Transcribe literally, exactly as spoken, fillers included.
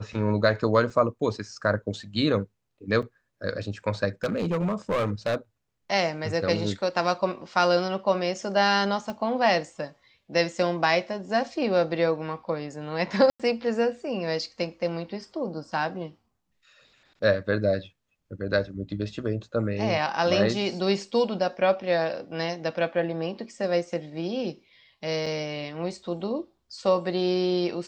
assim, um lugar que eu olho e falo, pô, se esses caras conseguiram, entendeu? A, a gente consegue também, de alguma forma, sabe? É, mas é o que a Então, gente que eu tava com- falando no começo da nossa conversa. Deve ser um baita desafio abrir alguma coisa. Não é tão simples assim. Eu acho que tem que ter muito estudo, sabe? é verdade. É verdade, muito investimento É, também, além de, do mas estudo da própria, né, da próprio alimento que você vai servir, é, um estudo sobre os